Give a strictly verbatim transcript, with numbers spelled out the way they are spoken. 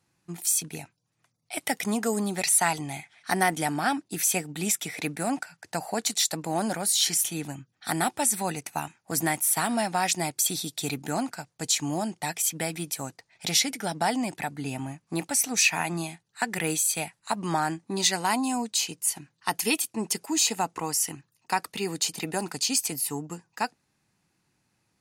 в себе. Эта книга универсальная. Она для мам и всех близких ребенка, кто хочет, чтобы он рос счастливым. Она позволит вам узнать самое важное о психике ребенка, почему он так себя ведет, решить глобальные проблемы, непослушание, агрессия, обман, нежелание учиться, ответить на текущие вопросы, как приучить ребенка чистить зубы, как